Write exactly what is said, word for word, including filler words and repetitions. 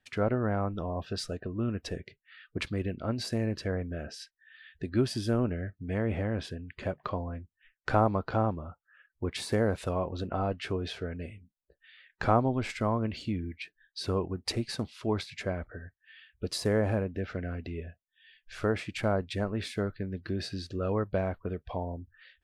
strut around the office like a lunatic, which made an unsanitary mess. The goose's owner, Mary Harrison, kept calling Kama Kama, which Sarah thought was an odd choice for a name. Kama was strong and huge, so it would take some force to trap her, but Sarah had a different idea. First she tried gently stroking the goose's lower back with her palm,